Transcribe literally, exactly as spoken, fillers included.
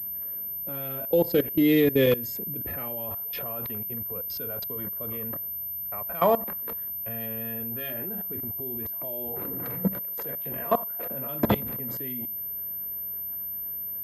Uh, also here, there's the power charging input. So that's where we plug in our power. And then we can pull this whole section out. And underneath you can see